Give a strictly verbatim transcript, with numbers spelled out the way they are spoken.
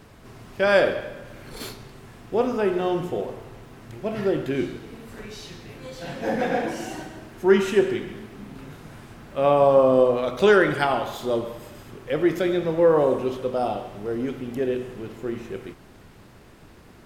Okay. What are they known for? What do they do? Free shipping. Free shipping. Uh, a clearinghouse of everything in the world, just about, where you can get it with free shipping.